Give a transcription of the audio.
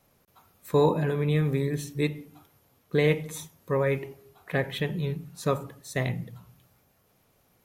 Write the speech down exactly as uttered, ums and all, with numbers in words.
Four aluminum wheels with plates provide traction in soft sand.